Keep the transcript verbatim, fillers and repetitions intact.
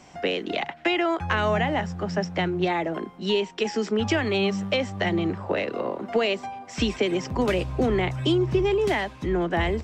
Pero ahora las cosas cambiaron y es que sus millones están en juego. Pues si se descubre una infidelidad, Nodal